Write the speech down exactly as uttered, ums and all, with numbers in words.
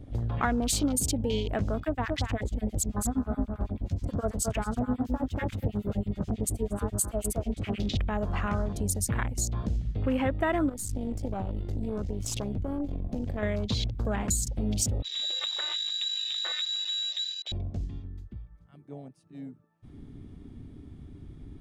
Our mission is to be a book of Acts church in this modern world, to build a strong and unified church family, and to see lives saved and changed by the power of Jesus Christ. We hope that in listening today, you will be strengthened, encouraged, blessed, and restored. I'm going to